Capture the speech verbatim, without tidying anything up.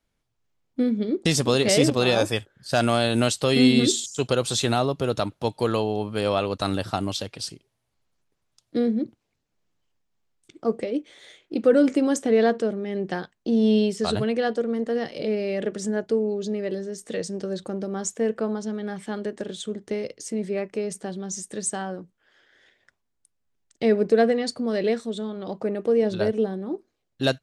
Ujú, Sí, se ok, podría, sí se podría wow. decir. O sea, no, eh, no estoy súper obsesionado, pero tampoco lo veo algo tan lejano, o sea que sí. Ok. Y por último estaría la tormenta. Y se ¿Vale? supone que la tormenta eh, representa tus niveles de estrés. Entonces, cuanto más cerca o más amenazante te resulte, significa que estás más estresado. Eh, tú la tenías como de lejos o, no- o que no podías La, verla, ¿no? la